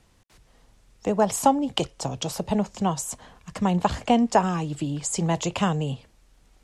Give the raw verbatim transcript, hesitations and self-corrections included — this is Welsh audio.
Fe welsom ni guto dros y penwythnos ac mae'n fachgen da i fi sy'n medru canu.